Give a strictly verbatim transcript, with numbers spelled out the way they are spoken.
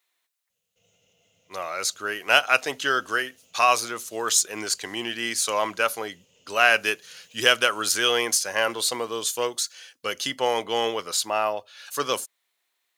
No, that's great. And I, I think you're a great positive force in this community. So I'm definitely glad that you have that resilience to handle some of those folks, but keep on going with a smile. For the